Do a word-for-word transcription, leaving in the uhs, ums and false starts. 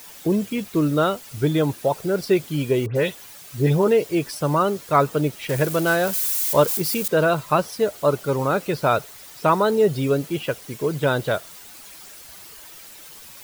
उनकी तुलना William Faulkner से की गई है, जिन्होंने एक समान काल्पनिक शहर बनाया और इसी तरह हास्य और करुणा के साथ सामान्य जीवन की शक्ति को जांचा।